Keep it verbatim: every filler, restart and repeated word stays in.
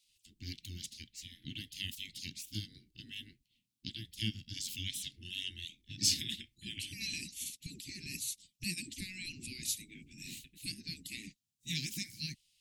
the bad guys touch you. I don't care if you touch them. I mean, I don't care that there's Vice in Miami. It's, you know. Don't care less. Don't care less. Let them carry on vicing over there. I don't care. Yeah, I think, like,